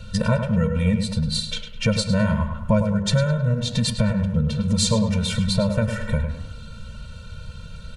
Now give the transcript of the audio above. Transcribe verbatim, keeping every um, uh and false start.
admirably instanced just now by the return and disbandment of the soldiers from South Africa.